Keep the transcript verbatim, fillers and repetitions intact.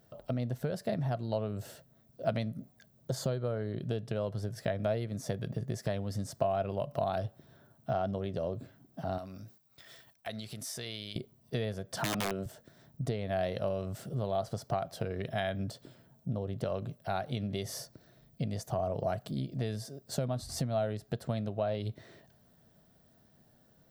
I mean, the first game had a lot of... I mean, Asobo, the developers of this game, they even said that this game was inspired a lot by uh, Naughty Dog. Um, and you can see there's a ton of D N A of The Last of Us Part Two and Naughty Dog uh, in this in this title. Like, there's so much similarities between the way